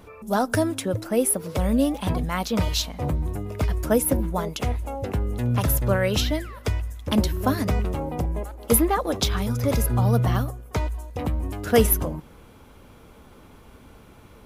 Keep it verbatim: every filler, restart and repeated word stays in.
Welcome to a place of learning and imagination. A place of wonder, exploration, and fun. Isn't that what childhood is all about? Play School.